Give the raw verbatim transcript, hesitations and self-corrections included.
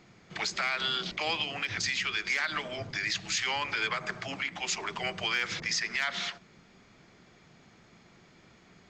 Pues tal todo un ejercicio de diálogo, de discusión, de debate público sobre cómo poder diseñar